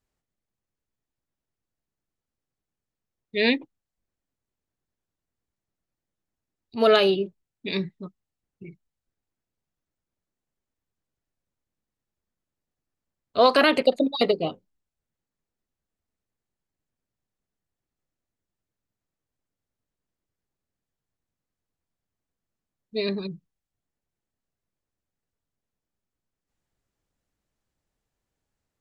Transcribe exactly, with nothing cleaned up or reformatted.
Hmm, mulai. Mm, oh, karena dekat semua itu, Kak. Mhm.